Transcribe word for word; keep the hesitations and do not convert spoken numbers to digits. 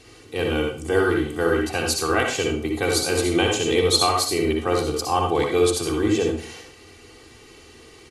in a very, very tense direction because, as you mentioned, Amos Hochstein, the president's envoy, goes to the region.